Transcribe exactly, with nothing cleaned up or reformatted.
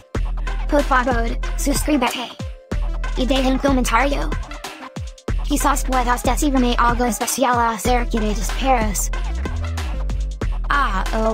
Por favor, suscríbete. Y dejen comentario. Quizás puedas decirme algo especial acerca de disparos. Ah, oh.